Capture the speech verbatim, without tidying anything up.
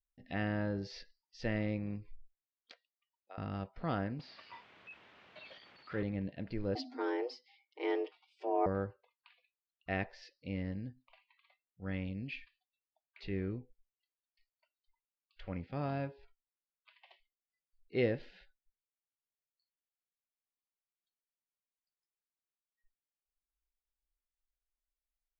as saying uh, primes, creating an empty list primes, and for x in range to twenty-five, if